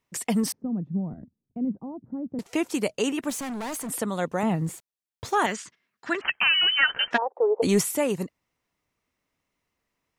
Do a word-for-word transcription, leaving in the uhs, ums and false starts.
and so much more. And is all priced at fifty to eighty percent less than similar brands. Plus, Quince factories that use safe and